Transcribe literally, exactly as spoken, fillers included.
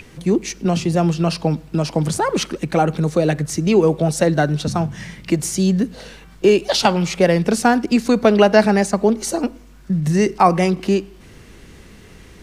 Nós fizemos, nós, nós conversamos, é claro que não foi ela que decidiu, é o Conselho da Administração que decide, e achávamos que era interessante e fui para a Inglaterra nessa condição de alguém que